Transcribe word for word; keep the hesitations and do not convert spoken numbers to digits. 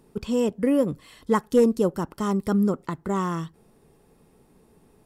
เทศเรื่องหลักเกณฑ์เกี่ยวกับการกำหนดอัตรา